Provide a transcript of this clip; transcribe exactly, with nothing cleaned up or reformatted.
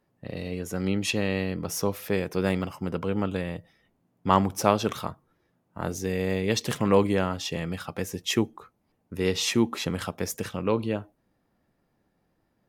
יזמים שבסוף, אתה יודע, אם אנחנו מדברים על מה המוצר שלך, אז יש טכנולוגיה שמחפשת שוק, ויש שוק שמחפש טכנולוגיה,